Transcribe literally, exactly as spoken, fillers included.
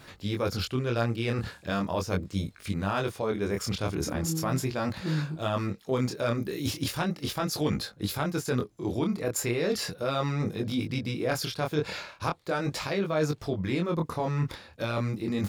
die jeweils eine Stunde lang gehen, ähm, außer die finale Folge der sechsten Staffel ist eins zwanzig lang. Mhm. Ähm, und ähm, ich, ich fand ich fand's rund. Ich fand es dann rund erzählt, ähm, die, die, die erste Staffel. Hab dann teilweise Probleme bekommen ähm, in den